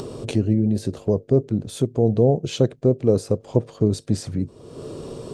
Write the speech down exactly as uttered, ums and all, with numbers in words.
qui réunit ces trois peuples. Cependant, chaque peuple a sa propre spécificité.